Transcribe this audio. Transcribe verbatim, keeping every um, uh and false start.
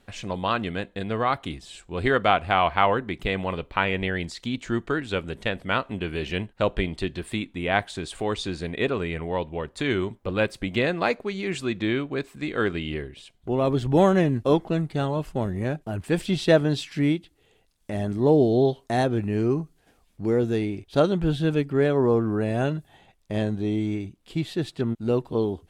national monument in the Rockies. We'll hear about how Howard became one of the pioneering ski troopers of the tenth Mountain Division, helping to defeat the Axis forces in Italy in World War Two. But let's begin, like we usually do, with the early years. Well, I was born in Oakland, California, on fifty-seventh Street and Lowell Avenue, where the Southern Pacific Railroad ran and the Key System local